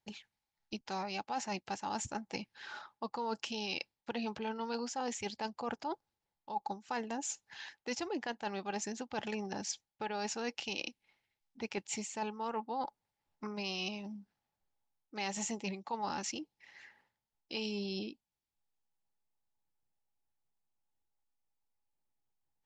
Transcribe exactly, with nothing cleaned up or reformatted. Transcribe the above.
Y, y todavía pasa y pasa bastante. O como que, por ejemplo, no me gusta vestir tan corto o con faldas. De hecho, me encantan, me parecen súper lindas, pero eso de que, de que exista el morbo me, me hace sentir incómoda, ¿sí? Y